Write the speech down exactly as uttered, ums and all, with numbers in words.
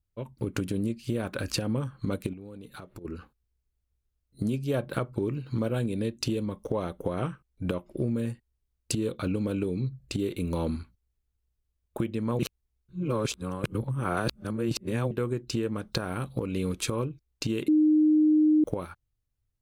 otuco nyig yat acama ma kilwongo ni apple. Nyig yat apple ma rangine tye makwar kwar dok ume tye alum alum tye i ngom. Kwidi ma doge tye matar olingo col tye i kwar.